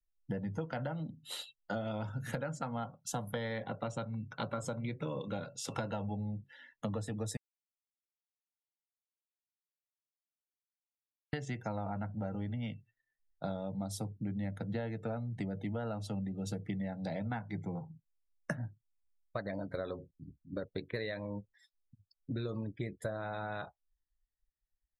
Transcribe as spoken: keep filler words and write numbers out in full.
Dan itu kadang uh, kadang sama sampai atasan atasan gitu gak suka gabung ngegosip-gosip sih kalau anak baru ini uh, masuk dunia kerja gitu kan, tiba-tiba langsung digosipin yang gak enak gitu loh. Pak, jangan terlalu berpikir yang belum kita